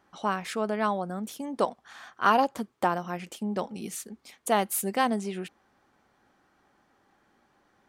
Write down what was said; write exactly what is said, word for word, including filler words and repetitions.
话说的让我能听懂，알아듣다的话是听懂的意思，在词干的基础上